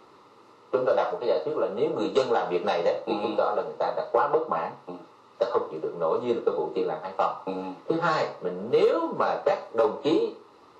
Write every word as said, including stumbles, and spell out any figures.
Chúng ta đặt một cái giả thuyết là nếu người dân làm việc này đấy thì chứng tỏ là người ta đã quá bất mãn, ta không chịu được nổi như là cái vụ Tiên Lãng Hải Phòng. Thứ hai, mình nếu mà các đồng chí